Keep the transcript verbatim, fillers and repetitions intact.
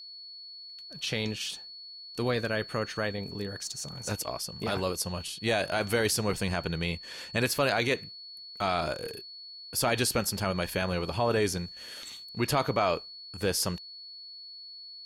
changed the way that I approach writing lyrics to songs. That's awesome. Yeah. I love it so much. Yeah, a very similar thing happened to me. And it's funny, I get, uh, so I just spent some time with my family over the holidays, and we talk about this sometimes.